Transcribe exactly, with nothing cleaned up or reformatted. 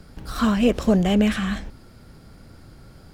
ขอเหตุผลได้ไหมคะ